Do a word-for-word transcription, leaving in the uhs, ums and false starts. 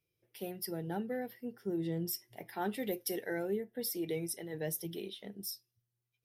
came to a number of conclusions that contradicted earlier proceedings and investigations.